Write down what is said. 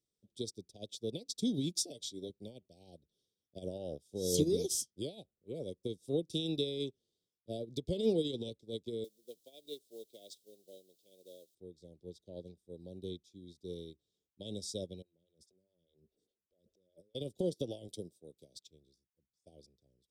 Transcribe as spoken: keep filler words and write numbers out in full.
just a touch. The next two weeks actually look not bad at all. For Serious? The, yeah, yeah. Like the fourteen day, uh, depending where you look, like uh, the five day forecast for Environment Canada, for example, is calling for Monday, Tuesday, minus seven and minus nine. But, uh, and of course, the long term forecast changes a thousand times.